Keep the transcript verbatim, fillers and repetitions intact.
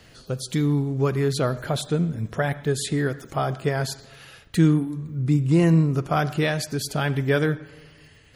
Let's do what is our custom and practice here at the podcast to begin the podcast this time together